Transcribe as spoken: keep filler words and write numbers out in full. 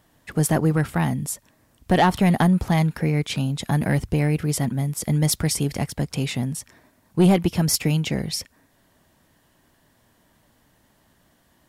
was that we were friends, but after an unplanned career change unearthed buried resentments and misperceived expectations, we had become strangers.